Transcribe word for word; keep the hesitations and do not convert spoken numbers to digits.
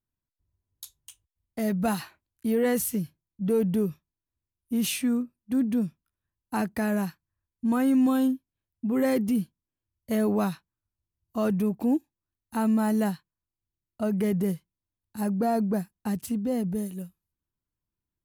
ẹ̀bà, ìrẹsì, dòdò, iṣu dídùn, àkàrà, mọ́ínmọ́ín, búrẹ́dì, ẹ̀wà, ọ̀dùnkún, àmàlà, ọ̀gẹ̀dẹ̀ àgbagbà àti bẹ́ẹ̀ bẹ́ẹ̀ lọ.